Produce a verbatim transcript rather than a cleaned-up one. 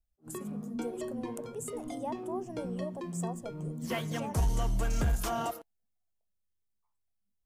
Кстати, девушка на нее подписана, и я тоже на нее подписался в ответ.